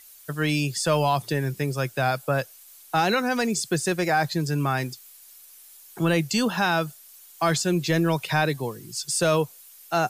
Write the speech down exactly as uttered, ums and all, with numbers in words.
every so often and things like that. But I don't have any specific actions in mind. What I do have are some general categories. So uh,